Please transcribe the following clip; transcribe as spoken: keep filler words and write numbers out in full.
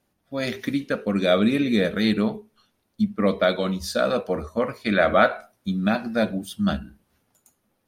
Fue escrita por Gabriel Guerrero y protagonizada por Jorge Lavat y Magda Guzmán.